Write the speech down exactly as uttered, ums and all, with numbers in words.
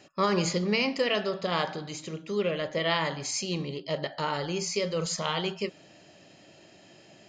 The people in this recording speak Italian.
Ogni segmento era dotato di strutture laterali simili ad ali sia dorsali che ventrali.